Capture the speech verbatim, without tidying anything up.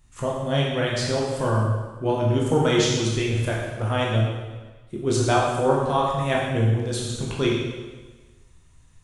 Frontline ranks held firm while the new formation was being effected behind them. It was about four o'clock in the afternoon when this was complete.